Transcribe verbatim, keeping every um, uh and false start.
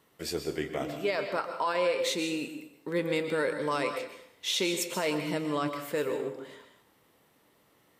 This is the big bad. Yeah, but I actually remember it like she's playing him like a fiddle.